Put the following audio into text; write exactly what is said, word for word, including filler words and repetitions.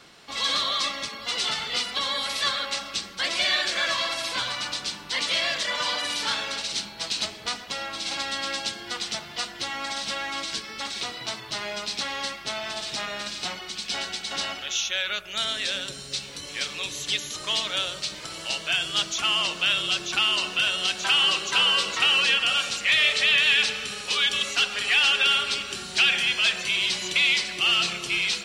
Родная, вернусь не скоро. О, Белла, чао, Белла, чао, Белла, чао, чао, чао. Я на рассвете уйду с отрядом Гарибальдийских маркиз.